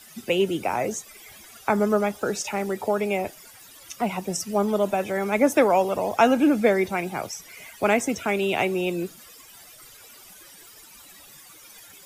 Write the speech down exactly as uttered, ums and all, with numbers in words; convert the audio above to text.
baby, guys. I remember my first time recording it. I had this one little bedroom. I guess they were all little. I lived in a very tiny house. When I say tiny, I mean